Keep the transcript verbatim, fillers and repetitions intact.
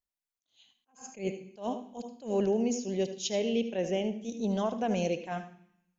Ha scritto otto volumi sugli uccelli presenti in Nord America.